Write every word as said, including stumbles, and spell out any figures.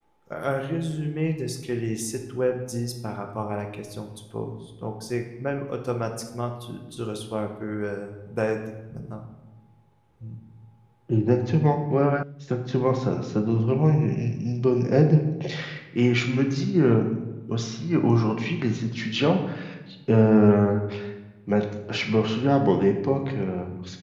Un résumé de ce que les sites web disent par rapport à la question que tu poses. Donc, c'est même automatiquement, tu, tu reçois un peu euh, d'aide maintenant. Exactement, ouais, ouais, exactement, ça, ça donne vraiment une, une- une bonne aide. Et je me dis euh, aussi, aujourd'hui, les étudiants, euh, ma- je me souviens à mon époque, euh,